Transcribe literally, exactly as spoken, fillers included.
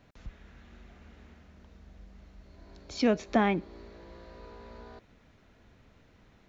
все отстань